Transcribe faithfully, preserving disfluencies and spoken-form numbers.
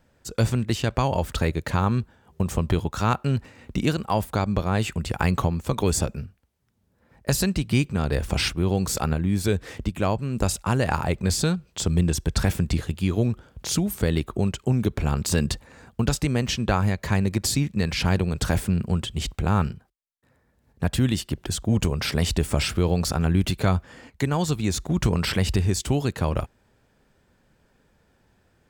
öffentlicher Bauaufträge kamen und von Bürokraten, die ihren Aufgabenbereich und ihr Einkommen vergrößerten. Es sind die Gegner der Verschwörungsanalyse, die glauben, dass alle Ereignisse, zumindest betreffend die Regierung, zufällig und ungeplant sind und dass die Menschen daher keine gezielten Entscheidungen treffen und nicht planen. Natürlich gibt es gute und schlechte Verschwörungsanalytiker, genauso wie es gute und schlechte Historiker oder